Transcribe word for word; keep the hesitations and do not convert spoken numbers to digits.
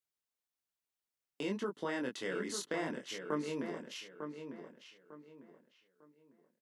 Interplanetary Spanish from English.